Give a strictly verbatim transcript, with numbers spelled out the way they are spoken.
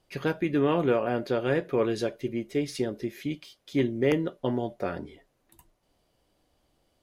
rapidement leur intérêt pour les activités scientifiques qu'ils mènent en montagne.